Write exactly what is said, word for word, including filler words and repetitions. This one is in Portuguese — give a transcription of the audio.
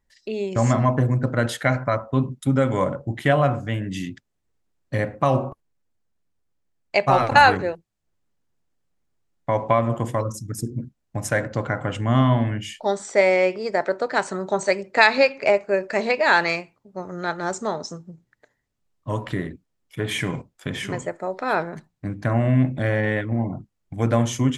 Então, uma, Isso. uma pergunta para descartar todo, tudo agora. O que ela vende é É palpável? palpável? Palpável que eu falo assim, você consegue tocar com as mãos? Consegue, dá pra tocar. Você não consegue carre- é, ca- carregar, né? Na- nas mãos. Ok, fechou, Mas é fechou. palpável. Então, é, vamos lá. Vou dar um chute.